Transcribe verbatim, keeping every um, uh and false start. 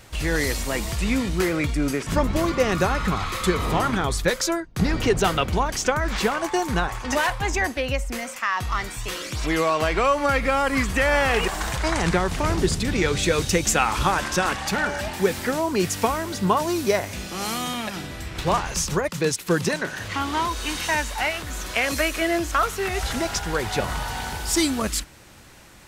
Curious, like, do you really do this? From boy band icon to farmhouse fixer, New Kids on the Block star Jonathan Knight. What was your biggest mishap on stage? We were all like, oh my God, he's dead. And our Farm to Studio show takes a hot dot turn with Girl Meets Farm's Molly Ye. Mm. Plus, breakfast for dinner. Hello, it has eggs and bacon and sausage. Mixed Rachel. See what's